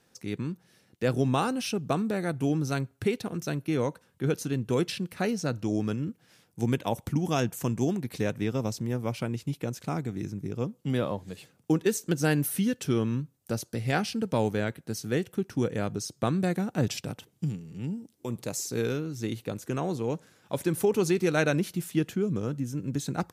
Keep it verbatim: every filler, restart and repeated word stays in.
geben. Der romanische Bamberger Dom Sankt Peter und Sankt Georg gehört zu den deutschen Kaiserdomen, womit auch Plural von Dom geklärt wäre, was mir wahrscheinlich nicht ganz klar gewesen wäre. Mir auch nicht. Und ist mit seinen vier Türmen das beherrschende Bauwerk des Weltkulturerbes Bamberger Altstadt. Mhm. Und das äh, sehe ich ganz genauso. Auf dem Foto seht ihr leider nicht die vier Türme, die sind ein bisschen ab